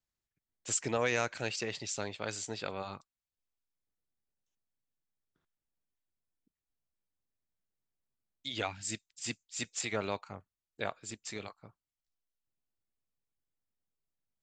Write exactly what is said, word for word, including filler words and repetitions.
Das genaue Jahr kann ich dir echt nicht sagen, ich weiß es nicht, aber ja, sieb, sieb, siebziger locker. Ja, siebziger locker.